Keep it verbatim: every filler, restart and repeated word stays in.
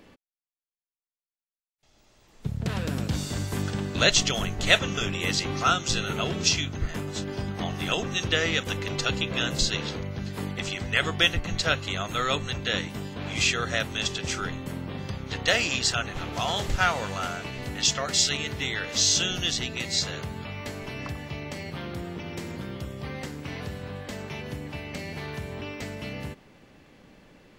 Let's join Kevin Mooney as he climbs in an old shooting house on the opening day of the Kentucky gun season. If you've never been to Kentucky on their opening day, you sure have missed a treat. Today he's hunting a long power line and starts seeing deer as soon as he gets settled.